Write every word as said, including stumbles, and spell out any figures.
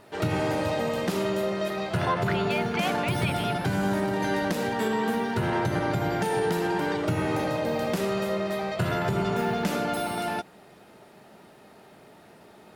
Propriété musée libre.